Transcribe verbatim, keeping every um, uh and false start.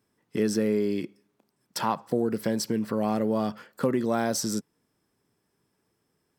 is a top four defenseman for Ottawa. Cody Glass is a